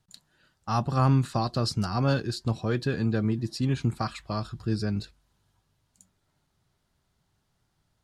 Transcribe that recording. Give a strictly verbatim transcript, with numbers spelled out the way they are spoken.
Abraham Vaters Name ist noch heute in der medizinischen Fachsprache präsent.